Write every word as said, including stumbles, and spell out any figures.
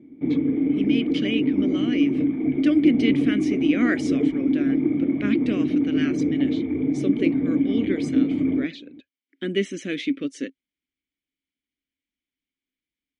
He made Clay come alive. Duncan did fancy the arse off Rodan, but backed off at the last minute, something her older self regretted. And this is how she puts it.